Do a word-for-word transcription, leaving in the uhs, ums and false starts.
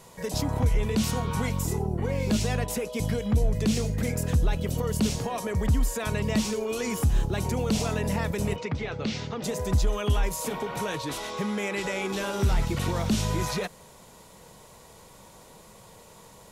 that you quitting in two weeks. Now that'll take your good mood to new peaks, like your first apartment when you signing that new lease. Like doing well and having it together. I'm just enjoying life's simple pleasures, and man, it ain't nothing like it, bruh. It's just